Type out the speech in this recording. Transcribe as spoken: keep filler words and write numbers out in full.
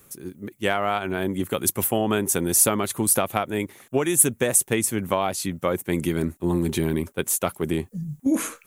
Yarra, and, and you've got this performance and there's so much cool stuff happening. What is the best piece of advice you've both been given along the journey that stuck with you? Oof.